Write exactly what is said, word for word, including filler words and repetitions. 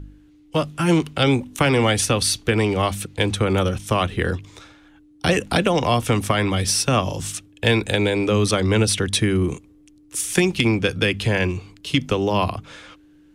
Well, I'm I'm finding myself spinning off into another thought here. I, I don't often find myself, and, and then those I minister to, thinking that they can keep the law.